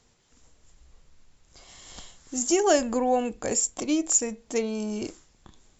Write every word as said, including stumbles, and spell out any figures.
сделай громкость тридцать три